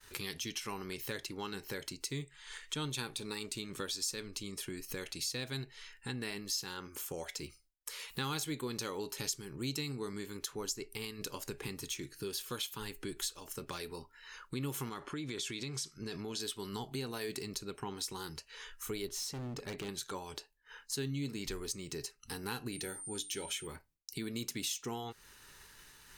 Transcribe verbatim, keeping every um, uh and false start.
Looking at Deuteronomy thirty-one and thirty-two, John chapter nineteen verses seventeen through thirty-seven, and then Psalm forty. Now, as we go into our Old Testament reading, we're moving towards the end of the Pentateuch, those first five books of the Bible. We know from our previous readings that Moses will not be allowed into the Promised Land, for he had sinned against God. So a new leader was needed, and that leader was Joshua. He would need to be strong